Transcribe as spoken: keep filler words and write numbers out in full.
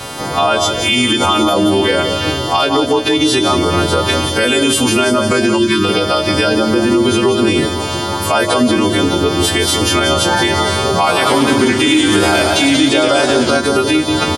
आज ई विधान लागू हो गया। आज लोग बहुत तेजी से काम करना चाहते हैं। पहले जो सूचनाएं नब्बे दिनों के अंतर्गत आती थी, आज नब्बे दिनों की जरूरत नहीं है। आज कम दिनों के अंतर्गत उसके सूचनाएं आ सकती हैं। आज अकाउंटेबिलिटी की सुविधा है, ईडी ज्यादा है जनता के प्रति।